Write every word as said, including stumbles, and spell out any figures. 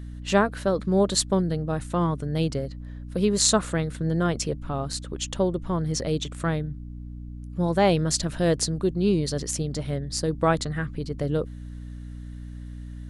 Jacques felt more desponding by far than they did, for he was suffering from the night he had passed, which told upon his aged frame, while they must have heard some good news, as it seemed to him, so bright and happy did they look.